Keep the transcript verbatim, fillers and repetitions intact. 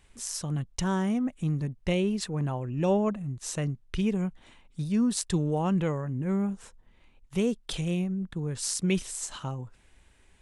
once on a time, in the days when our Lord and Saint Peter used to wander on earth, they came to a smith's house.